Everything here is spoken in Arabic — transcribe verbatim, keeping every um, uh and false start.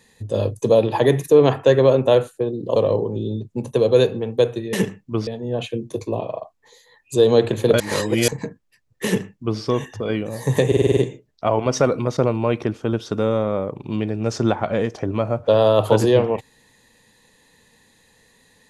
انت بتبقى الحاجات دي بتبقى محتاجة بقى، انت عارف في الأمر او ال- انت تبقى بادئ من بدري بز... يعني عشان تطلع زي مايكل فيليبس. ايوه وي- بالظبط ايوه. او مثلا مثلا مايكل فيليبس ده من الناس اللي حققت حلمها ده وخدت فظيع برضه.